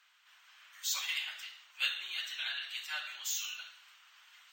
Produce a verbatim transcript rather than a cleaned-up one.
صحيحة مبنية على الكتاب والسنة.